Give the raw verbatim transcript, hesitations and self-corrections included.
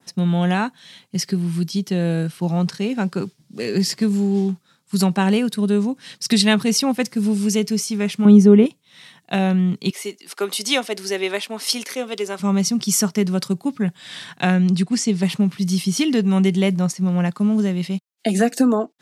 ce moment-là? Est-ce que vous vous dites euh, faut rentrer? Enfin, que, est-ce que vous, vous en parlez autour de vous? Parce que j'ai l'impression en fait que vous vous êtes aussi vachement isolés. Euh, et que c'est, comme tu dis, en fait, vous avez vachement filtré en fait, les informations qui sortaient de votre couple. Euh, du coup, c'est vachement plus difficile de demander de l'aide dans ces moments-là. Comment vous avez fait ? Exactement.